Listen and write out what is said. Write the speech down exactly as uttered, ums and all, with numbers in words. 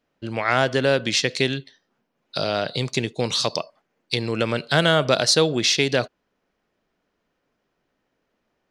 المعادلة بشكل آه يمكن يكون خطأ، إنه لما أنا بأسوي الشيء ده